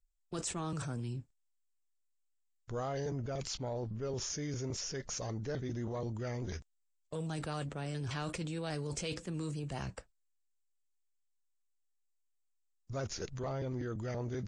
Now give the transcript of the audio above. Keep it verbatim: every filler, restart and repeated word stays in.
What's wrong, honey? Brian got Smallville Season six on D V D while grounded. Oh my god, Brian, how could you? I will take the movie back. That's it, Brian, you're grounded.